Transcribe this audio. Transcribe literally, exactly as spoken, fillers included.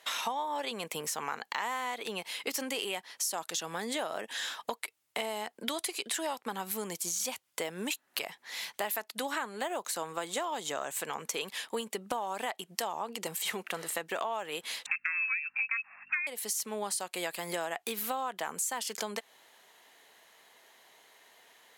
har, ingenting som man är, ingen, utan det är saker som man gör. Och eh, då tycker, tror jag att man har vunnit jättemycket. Därför att då handlar det också om vad jag gör för någonting, och inte bara idag den fjortonde februari. Vad är det för små saker jag kan göra i vardagen, särskilt om det